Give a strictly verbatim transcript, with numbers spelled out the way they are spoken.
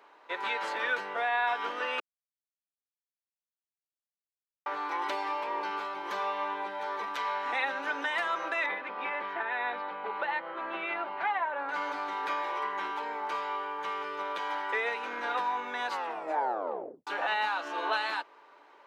If you're too proud to leave, and remember the good times, well, back when you had them. Yeah, you know Mister Ass a lot.